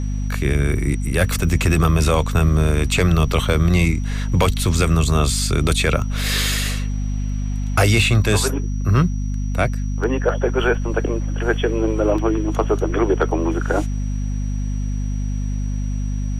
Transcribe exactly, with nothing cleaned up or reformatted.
jak wtedy, kiedy mamy za oknem ciemno, trochę mniej bodźców z zewnątrz do nas dociera. A jesień to jest... To wynik... mhm. Tak? Wynika z tego, że jestem takim trochę ciemnym, melancholijnym facetem. Ja lubię taką muzykę.